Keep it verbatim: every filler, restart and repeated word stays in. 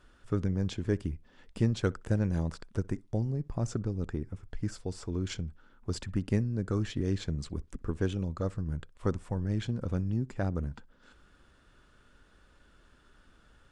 For the Mensheviki, Kinchuk then announced that the only possibility of a peaceful solution was to begin negotiations with the provisional government for the formation of a new cabinet.